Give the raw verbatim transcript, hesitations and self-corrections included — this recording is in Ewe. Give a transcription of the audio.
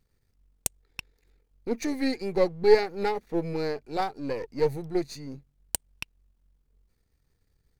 Ŋutsuvi ŋgɔgbea na ƒome la le yevublotsi.